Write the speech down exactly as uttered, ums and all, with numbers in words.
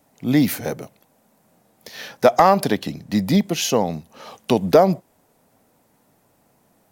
liefhebben. De aantrekking die die persoon tot dan